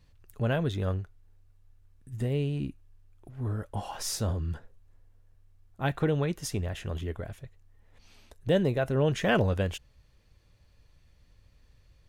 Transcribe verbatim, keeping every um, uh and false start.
when I was young, they were awesome. I couldn't wait to see National Geographic. Then they got their own channel eventually.